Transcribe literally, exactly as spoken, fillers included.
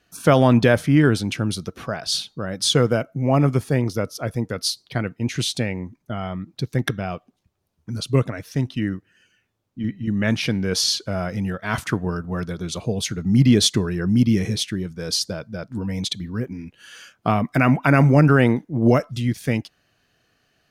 fell on deaf ears in terms of the press, right? So that one of the things that's, I think that's kind of interesting um, to think about in this book, and I think you you, you mentioned this uh, in your afterword, where there, there's a whole sort of media story or media history of this that that remains to be written. Um, and I'm and I'm wondering, what do you think